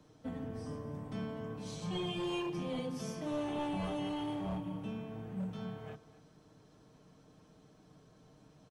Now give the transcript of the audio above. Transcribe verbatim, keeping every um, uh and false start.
She did say